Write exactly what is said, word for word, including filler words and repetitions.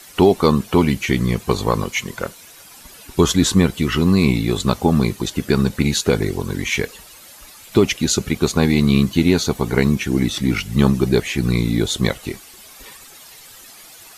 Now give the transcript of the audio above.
током, то лечение позвоночника. После смерти жены ее знакомые постепенно перестали его навещать. Точки соприкосновения интересов ограничивались лишь днем годовщины ее смерти.